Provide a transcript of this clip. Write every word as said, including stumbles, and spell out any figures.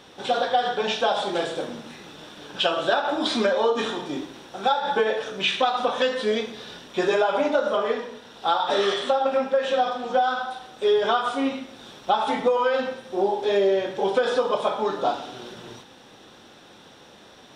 אפשר לקחת בין שתי הסמסטרים. עכשיו, זה היה קורס מאוד איכותי. רק במשפט וחצי, כדי להבין את הדברים, הסמ"פ של הפלוגה, רפי, רפי גורן, הוא פרופסור בפקולטה.